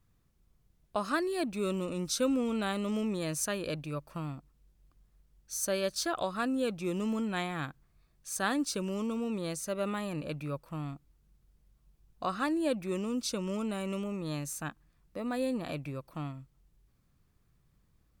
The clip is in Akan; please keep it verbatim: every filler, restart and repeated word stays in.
one hundred twenty nkyɛmu nnan no mu mmiɛnsa yɛ aduɔkron. Sɛ yɛkyɛ one hundred twenty mu nnan a, saa nkyɛmu no mu mmiɛnsa bɛma yɛn aduɔkron. one hundred twenty nkyɛmu nnan no mu mmiɛnsa bɛma yɛnya aduɔkron.